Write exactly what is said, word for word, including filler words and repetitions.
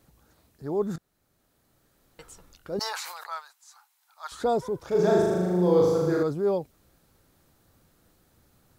И вот конечно, нравится. А сейчас вот хозяйство немного себе развел.